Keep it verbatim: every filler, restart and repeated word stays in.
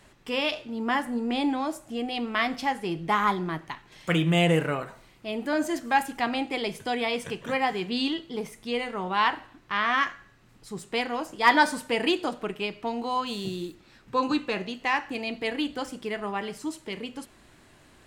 que ni más ni menos tiene manchas de dálmata. Primer error. Entonces, básicamente la historia es que Cruella de Vil les quiere robar a sus perros, ya no a sus perritos, porque Pongo y Pongo y Perdita tienen perritos y quiere robarle sus perritos.